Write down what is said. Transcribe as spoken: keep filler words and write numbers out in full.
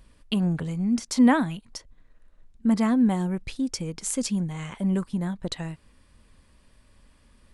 "England tonight?" Madame Mère repeated, sitting there and looking up at her.